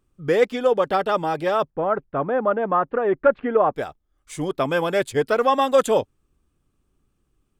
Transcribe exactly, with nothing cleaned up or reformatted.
બે કિલો બટાટા માંગ્યા પણ તમે મને માત્ર એક જ કિલો આપ્યા. શું તમે મને છેતરવા માંગો છો?